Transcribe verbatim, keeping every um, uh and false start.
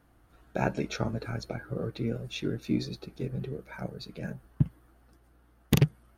Badly traumatized by her ordeal, she refuses to give into her powers again.